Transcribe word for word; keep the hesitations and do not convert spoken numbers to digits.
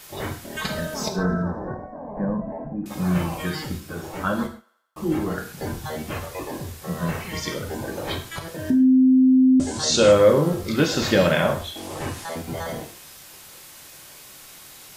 Yes, sir. Don't hate me just because I'm cooler. You see what I mean? So, this is going out.